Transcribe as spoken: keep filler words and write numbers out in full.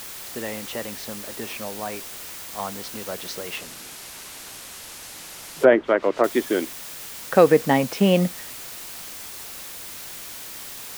today and shedding some additional light on this new legislation. Thanks, Michael. Talk to you soon. COVID nineteen.